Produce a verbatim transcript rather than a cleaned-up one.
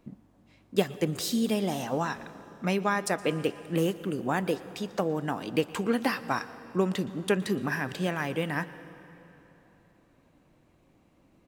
อย่างเต็มที่ได้แล้วอ่ะไม่ว่าจะเป็นเด็กเล็กหรือว่าเด็กที่โตหน่อยเด็กทุกระดับอ่ะรวมถึงจนถึงมหาวิทยาลัยด้วยนะ